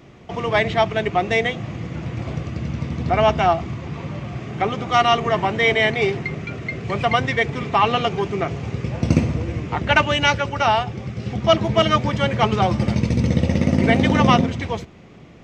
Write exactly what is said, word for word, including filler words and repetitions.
షాపులు వైన్ షాపులన్నీ బంద్ అయినాయి, తర్వాత కళ్ళు దుకాణాలు కూడా బంద్ అయినాయని కొంతమంది వ్యక్తులు తాళ్ళల్లోకి పోతున్నారు. అక్కడ పోయినాక కూడా కుప్పలు కుప్పలుగా కూర్చొని కళ్ళు తాగుతున్నారు. ఇవన్నీ కూడా మా దృష్టికి వస్తుంది.